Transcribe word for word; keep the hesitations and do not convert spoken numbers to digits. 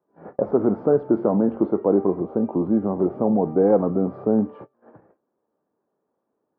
Essa versão especialmente que eu separei para você, inclusive, é uma versão moderna, dançante.